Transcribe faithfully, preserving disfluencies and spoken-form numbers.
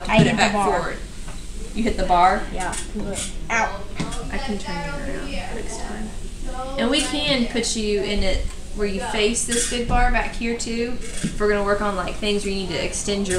I hit the bar. Forward. You hit the bar? Yeah. Ow. I can turn you around next time. And we can put you in it where you face this big bar back here too. If we're going to work on like things where you need to extend your